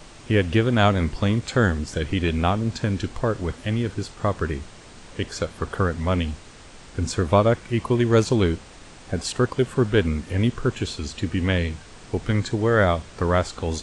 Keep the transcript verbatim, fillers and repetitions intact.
He had given out in plain terms that he did not intend to part with any of his property, except for current money, and Servadac, equally resolute, had strictly forbidden any purchases to be made, hoping to wear out the rascal's